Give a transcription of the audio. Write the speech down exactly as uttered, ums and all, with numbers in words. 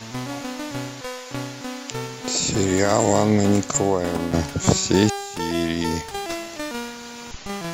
сериал анна николаевна все серии